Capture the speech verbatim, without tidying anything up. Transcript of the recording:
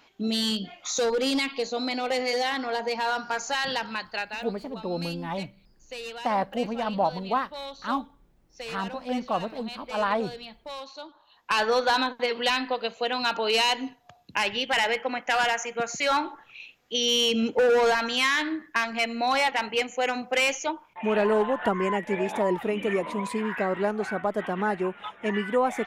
มีsobrinas que son menores de edad no las dejaban pasar las maltrataron กูไม่ใช่เป็นตัวมึงไงแต่กูพยายามบอกมึงว่าเอ้าถามตัวเองก่อนว่าตัวเองชอบอะไร a dos damas de blanco que fueron a apoyar allí para ver cómo estaba la situación y Hugo Damián, Ángel Moya también fueron presos. Mora Lobo, también activista del Frente de Acción Cívica Orlando Zapata Tamayo, emigró hace